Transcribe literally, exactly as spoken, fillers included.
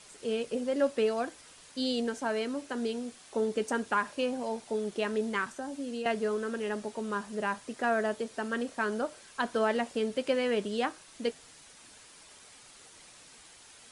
eh, es de lo peor y no sabemos también con qué chantajes o con qué amenazas, diría yo, de una manera un poco más drástica, ¿verdad? Te está manejando a toda la gente que debería de